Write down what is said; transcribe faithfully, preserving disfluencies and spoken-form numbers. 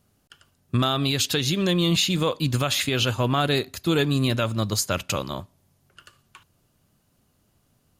Mam jeszcze zimne mięsiwo i dwa świeże homary, które mi niedawno dostarczono.